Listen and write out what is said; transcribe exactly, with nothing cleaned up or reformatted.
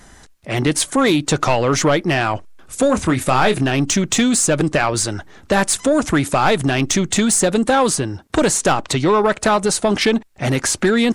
And it's free to callers right now. four three five, nine two two, seven thousand. That's four three five, nine two two, seven thousand. Put a stop to your erectile dysfunction and experience